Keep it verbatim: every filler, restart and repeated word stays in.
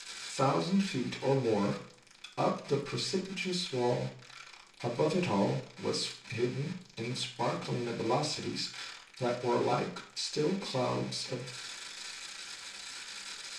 thousand feet or more up the precipitous wall. Above it all was hidden in sparkling nebulosities that were like still clouds of